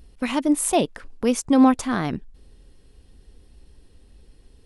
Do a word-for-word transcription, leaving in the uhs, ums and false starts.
For heaven's sake, waste no more time.